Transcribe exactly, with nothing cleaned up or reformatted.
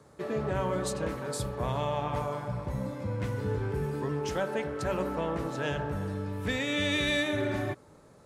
Hours take us far from traffic, telephones, and fear.